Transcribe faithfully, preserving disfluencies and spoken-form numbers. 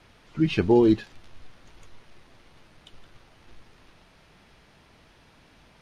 Dwi eisiau bwyd.